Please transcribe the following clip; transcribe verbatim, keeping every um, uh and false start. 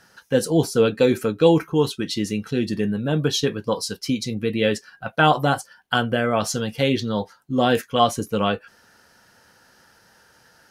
There's also a Gopher Gold course, which is included in the membership with lots of teaching videos about that. And there are some occasional live classes that I